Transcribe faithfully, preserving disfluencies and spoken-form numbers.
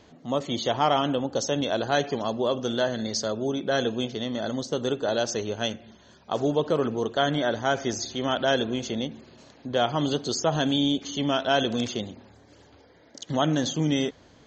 mafi shahara wanda muka sani al-Hakim Abu Abdullah an-Nisaburi dalibin shi ne mai al-Mustadrak ala Sahihain, Abubakar al-Burqani al-Hafiz shi ma dalibin shi ne, da Hamzatu Sahami shi ma dalibin shi ne. Wannan sune